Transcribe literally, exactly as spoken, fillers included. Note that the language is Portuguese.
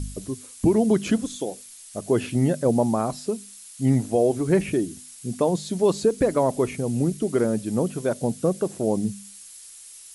Por um motivo só. A coxinha é uma massa e envolve o recheio. Então, se você pegar uma coxinha muito grande e não tiver com tanta fome